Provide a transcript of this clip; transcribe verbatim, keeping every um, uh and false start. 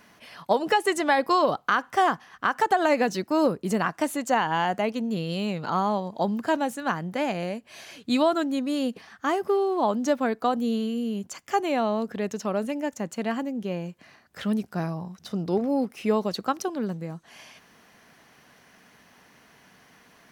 엄카 쓰지 말고 아카, 아카 달라 해가지고 이젠 아카 쓰자, 딸기님. 아, 엄카만 쓰면 안 돼. 이원호님이 아이고 언제 벌 거니. 착하네요. 그래도 저런 생각 자체를 하는 게. 그러니까요. 전 너무 귀여워가지고 깜짝 놀랐네요.